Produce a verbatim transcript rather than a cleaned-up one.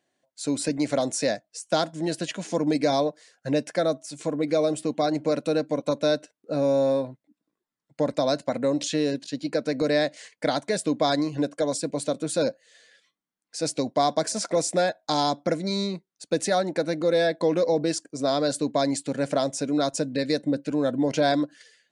sousední Francie. Start v městečku Formigal, hnedka nad Formigalem stoupání Puerto de Portalet, uh, Portalet, pardon, tři, třetí kategorie, krátké stoupání, hnedka vlastně po startu se, se stoupá, pak se sklesne a první speciální kategorie Col de Aubisque, známé stoupání z Tour de France, sedmnáct set devět metrů nad mořem,